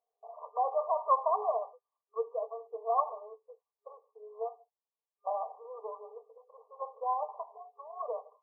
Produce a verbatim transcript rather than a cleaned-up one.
Mas é o que eu estou falando, porque a gente realmente precisa uh, desenvolver isso e precisa criar essa cultura